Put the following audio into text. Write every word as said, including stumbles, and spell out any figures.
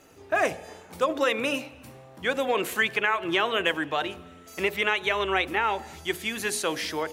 Hey, don't blame me. You're the one freaking out and yelling at everybody. And if you're not yelling right now, your fuse is so short,